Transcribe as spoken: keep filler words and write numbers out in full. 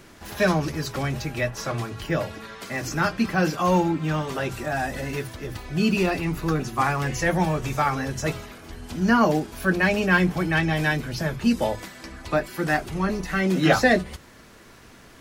film is going to get someone killed. And it's not because, oh, you know, like, uh, if, if media influenced violence, everyone would be violent. It's like, no, for ninety-nine point nine nine nine percent of people, but for that one tiny yeah. percent,